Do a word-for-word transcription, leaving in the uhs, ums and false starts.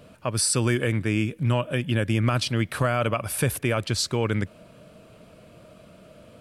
I was saluting the not, you know, the imaginary crowd, about the fifty I'd just scored in the